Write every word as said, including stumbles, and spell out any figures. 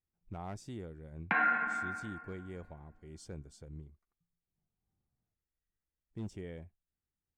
拿细尔人实际归耶和华为圣的生命，并且